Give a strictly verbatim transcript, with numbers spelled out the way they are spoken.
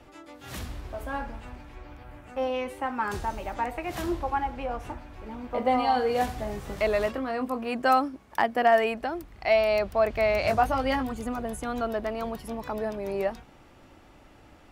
¿Pasa algo? Eh, Samantha, mira, parece que estás un poco nerviosa. Un poco... He tenido días tensos. El electro me dio un poquito alteradito eh, porque he pasado días de muchísima tensión donde he tenido muchísimos cambios en mi vida.